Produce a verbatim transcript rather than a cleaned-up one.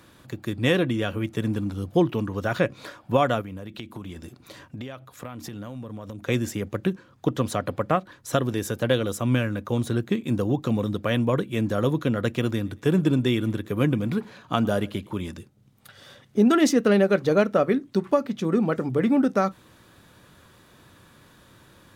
நேரடியாகவே தெரிந்திருந்தது போல் தோன்றுவதாக வாடாவின் அறிக்கை கூறியது. டியாக் பிரான்சில் நவம்பர் மாதம் கைது செய்யப்பட்டு குற்றம் சாட்டப்பட்டார். சர்வதேச தடகள சம்மேளன கவுன்சிலுக்கு இந்த ஊக்க மருந்து பயன்பாடு எந்த அளவுக்கு நடக்கிறது என்று தெரிந்திருந்தே இருந்திருக்க வேண்டும் என்று அந்த அறிக்கை கூறியது. இந்தோனேசிய தலைநகர் ஜகார்த்தாவில் துப்பாக்கிச்சூடு மற்றும் வெடிகுண்டு தாக்கு